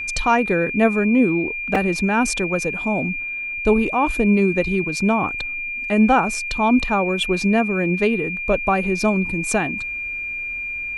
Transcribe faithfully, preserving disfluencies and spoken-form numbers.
Tiger never knew that his master was at home, though he often knew that he was not, and thus Tom Towers was never invaded but by his own consent.